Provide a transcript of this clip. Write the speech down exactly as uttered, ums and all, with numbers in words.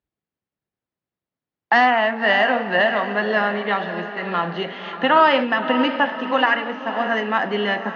Eh, è vero, è vero, un bel mi piace questa immagine. Però è ma per me è particolare questa cosa del ma del